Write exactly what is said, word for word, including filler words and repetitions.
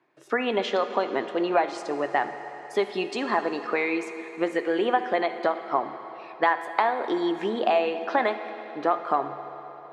Free initial appointment when you register with them. So if you do have any queries, visit leva clinic dot com. That's L E V A clinic dot com.